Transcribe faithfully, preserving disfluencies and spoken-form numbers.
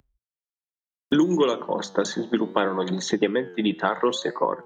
Lungo la costa si svilupparono gli insediamenti di Tarros e Kor.